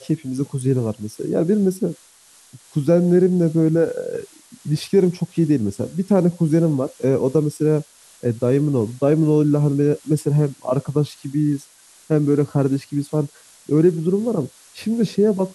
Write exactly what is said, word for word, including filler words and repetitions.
hepimizin kuzeni var mesela. Yani benim mesela kuzenlerimle böyle e, ilişkilerim çok iyi değil mesela. Bir tane kuzenim var. E, o da mesela e, dayımın oğlu. Dayımın oğluyla hani böyle mesela hem arkadaş gibiyiz hem böyle kardeş gibiyiz falan. Öyle bir durum var ama şimdi şeye bak